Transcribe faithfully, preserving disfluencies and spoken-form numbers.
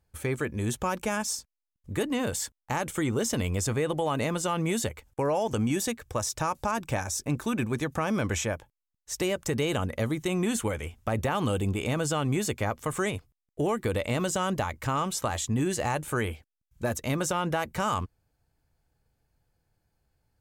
Favorite news podcasts? Good news. Ad-free listening is available on Amazon Music for all the music plus top podcasts included with your Prime membership. Stay up to date on everything newsworthy by downloading the Amazon Music app for free or go to amazon.com slash news ad free. That's amazon dot com.